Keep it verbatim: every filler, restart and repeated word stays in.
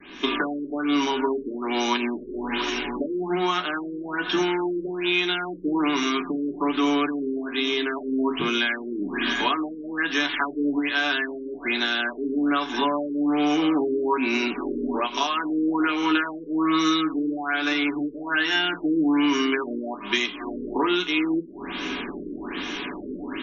كتاب المبطلون بل هو آيات بينات في صدور الذين أوتوا العلم وما يجحد بآياتنا إلا الظالمون وقالوا لولا أنزل عليه آيات من ربه قل إن